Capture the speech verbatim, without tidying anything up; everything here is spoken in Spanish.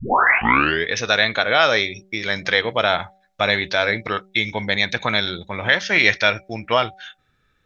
esa tarea encargada y, y la entrego para, para evitar inconvenientes con, el, con los jefes y estar puntual.